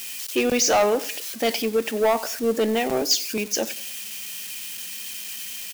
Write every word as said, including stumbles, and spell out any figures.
He resolved that he would walk through the narrow streets of